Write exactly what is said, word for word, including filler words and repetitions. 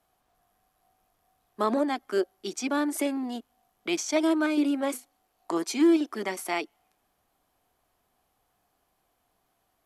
まもなくいちばん線に列車が参ります。ご注意ください。